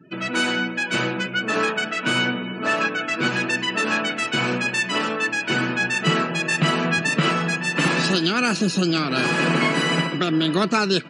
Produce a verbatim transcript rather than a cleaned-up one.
Senyores i senyores, benvingut a Discurs